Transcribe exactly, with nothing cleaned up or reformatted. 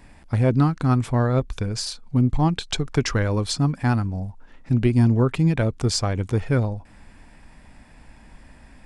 I had not gone far up this when Pont took the trail of some animal and began working it up the side of the hill.